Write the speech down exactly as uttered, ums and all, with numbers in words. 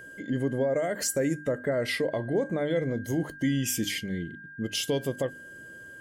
И во дворах стоит такая шо... А год, наверное, двухтысячный. Вот что-то так...